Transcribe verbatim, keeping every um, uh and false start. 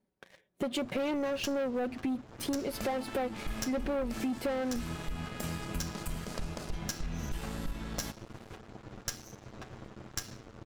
The Japan national rugby team is sponsored by Liber Vitan.